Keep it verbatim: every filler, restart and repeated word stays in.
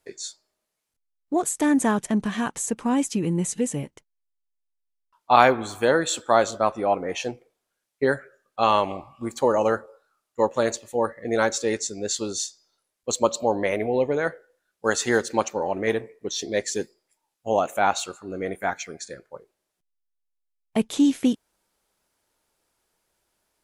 What stands out and perhaps surprised you in this visit? I was very surprised about the automation here. Um, we've toured other door plants before in the United States, and this was, was much more manual over there, whereas here it's much more automated, which makes it a whole lot faster from the manufacturing standpoint. A key feature